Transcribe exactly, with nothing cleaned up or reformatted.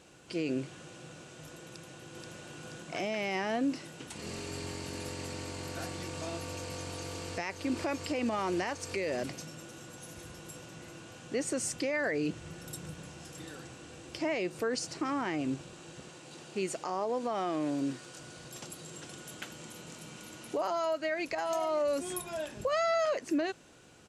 And vacuum pump. Vacuum pump came on. That's good. This is scary. Scary. Okay, first time. He's all alone. Whoa, there he goes. Whoa, it's moving.